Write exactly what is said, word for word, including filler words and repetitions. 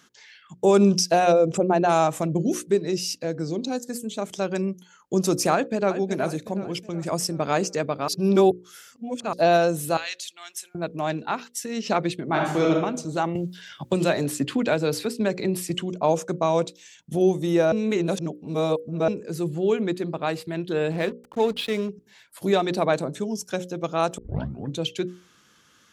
Und, äh, von meiner von Beruf bin ich, äh, Gesundheitswissenschaftlerin und Sozialpädagogin. Also, ich komme ursprünglich aus dem Bereich der Beratung. Äh, seit neunzehnhundertneunundachtzig habe ich mit meinem früheren Mann zusammen unser Institut, also das Fürstenberg-Institut, aufgebaut, wo wir sowohl mit dem Bereich Mental Health Coaching, früher Mitarbeiter- und Führungskräfteberatung unterstützen,